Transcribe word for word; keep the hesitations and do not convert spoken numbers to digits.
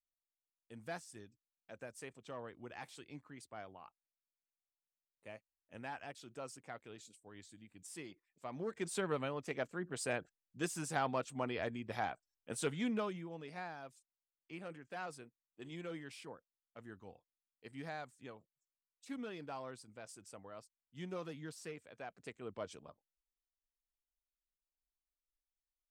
invested at that safe withdrawal rate would actually increase by a lot. Okay. And that actually does the calculations for you. So you can see if I'm more conservative, I only take out three percent. This is how much money I need to have. And so if you know you only have eight hundred thousand, then you know you're short of your goal. If you have, you know, two million dollars invested somewhere else, you know that you're safe at that particular budget level.